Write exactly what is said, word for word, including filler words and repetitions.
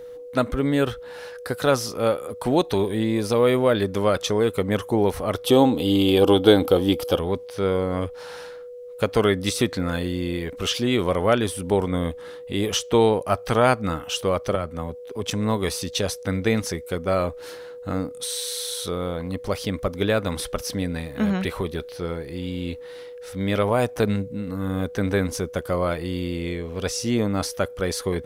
Например, как раз э, квоту и завоевали два человека, Меркулов Артем и Руденко Виктор, вот, э, которые действительно и пришли, ворвались в сборную. И что отрадно, что отрадно, вот очень много сейчас тенденций, когда э, с э, неплохим подглядом спортсмены э, угу. приходят, э, и мировая тен, э, тенденция такова, и в России у нас так происходит.